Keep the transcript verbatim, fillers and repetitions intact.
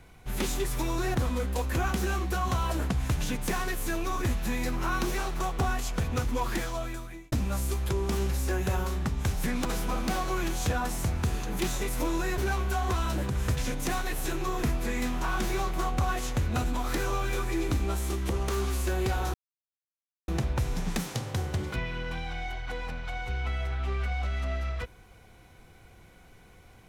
Вічні хвилинами по краплям долан, життя не цінує, ти ангел пробач. Над могилою і насутулився я, війною змарновую час. Вічність хвилинам долан, життя не цінує, ти ангел пробач. Над могилою і насутулився я.